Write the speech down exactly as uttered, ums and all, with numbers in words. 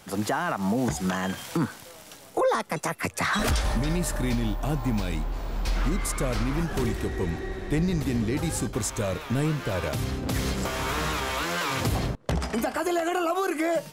Some moves, man. Mm. Ula kacha kacha. Mini screenil ആദ്യമായി youth star Nivin പോളിക്കൊപ്പം തെന്നിന്ത്യൻ lady super star Nayanthara. இந்த கதையில எங்கட லவ் இருக்கு?